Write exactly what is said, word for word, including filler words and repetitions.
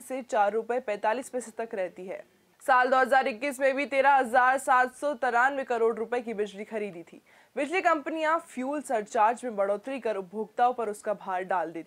से चार रुपए पैंतालीस पैसे तक रहती है। साल दो हज़ार इक्कीस में भी तेरह हजार सात सौ तिरानवे करोड़ रुपए की बिजली खरीदी थी। बिजली कंपनियां फ्यूल सरचार्ज में बढ़ोतरी कर उपभोक्ताओं पर उसका भार डाल देती